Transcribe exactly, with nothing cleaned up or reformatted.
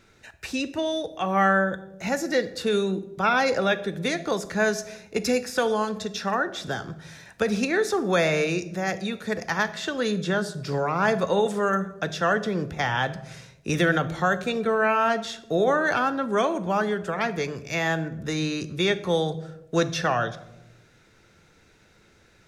People are hesitant to buy electric vehicles because it takes so long to charge them. But here's a way that you could actually just drive over a charging pad, either in a parking garage or on the road while you're driving, and the vehicle would charge.